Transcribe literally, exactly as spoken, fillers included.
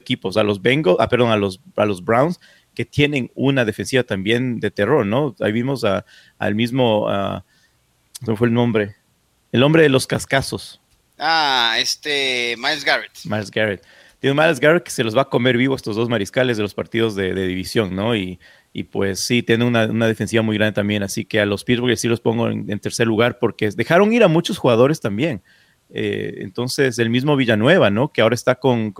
equipos, a los Bengals, ah, perdón, a los, a los Browns, que tienen una defensiva también de terror, ¿no? Ahí vimos a, al mismo, uh, ¿cómo fue el nombre? El hombre de los cascazos. Ah, este, Myles Garrett. Myles Garrett. Tiene Myles Garrett que se los va a comer vivo estos dos mariscales de los partidos de, de división, ¿no? Y, y pues sí, tiene una, una defensiva muy grande también, así que a los Pittsburgh sí los pongo en, en tercer lugar porque dejaron ir a muchos jugadores también. Eh, entonces, el mismo Villanueva, ¿no? Que ahora está con,